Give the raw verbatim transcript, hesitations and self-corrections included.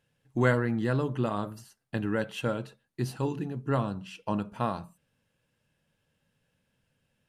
wearing yellow gloves and a red shirt, is holding a branch on a path.